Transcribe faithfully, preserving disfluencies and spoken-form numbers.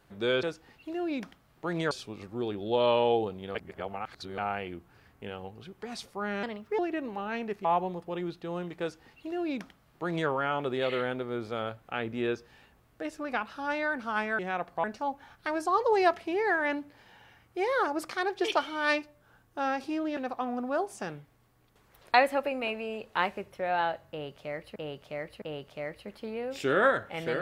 This, you know, you bring your was really low, and you know, the guy who, you know, was your best friend, and he really didn't mind if you had a problem with what he was doing because, you know, he'd bring you around to the other end of his uh, ideas. Basically got higher and higher. He had a problem until I was all the way up here, and yeah, it was kind of just a high uh, helium of Owen Wilson. I was hoping maybe I could throw out a character, a character, a character to you. Sure, and sure. Then